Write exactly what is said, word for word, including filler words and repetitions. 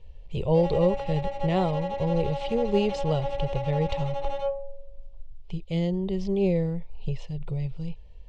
The old oak had now only a few leaves left at the very top. "The end is near," he said gravely.